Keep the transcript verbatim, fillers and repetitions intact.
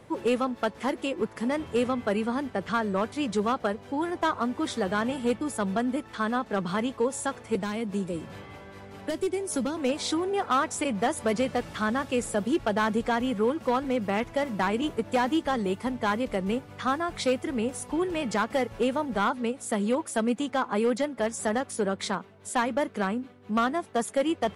एवं पत्थर के उत्खनन एवं परिवहन तथा लॉटरी जुआ पर पूर्णतः अंकुश लगाने हेतु संबंधित थाना प्रभारी को सख्त हिदायत दी गई। प्रतिदिन सुबह में शून्य आठ से दस बजे तक थाना के सभी पदाधिकारी रोल कॉल में बैठकर डायरी इत्यादि का लेखन कार्य करने, थाना क्षेत्र में स्कूल में जाकर एवं गांव में सहयोग समिति का आयोजन कर सड़क सुरक्षा, साइबर क्राइम, मानव तस्करी तथा